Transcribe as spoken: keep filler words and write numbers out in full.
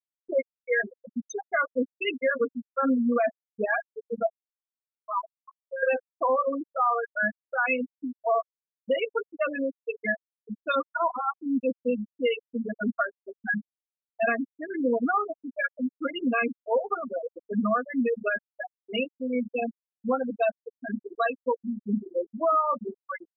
If you check out this figure, which is from the U S P S, which is a that's totally solid for science people, they put together this figure and shows how often you get big shakes in different parts of the country. And I'm sure you will notice we've got some pretty nice overlays of the northern Midwest destination region, one of the best potential lifeboat regions in the world, with great